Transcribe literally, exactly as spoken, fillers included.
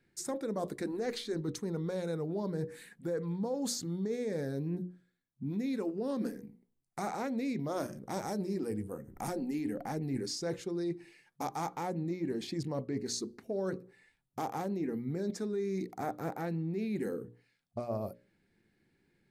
something about the connection between a man and a woman that most men need a woman. I, I need mine. I, I need Lady Vernon. I need her. I need her sexually. I, I, I need her. She's my biggest support. I, I need her mentally. I, I, I need her. Uh,